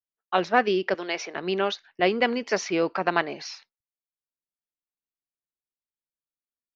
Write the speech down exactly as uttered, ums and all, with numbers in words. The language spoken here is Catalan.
Els va dir que donessin a Minos la indemnització que demanés.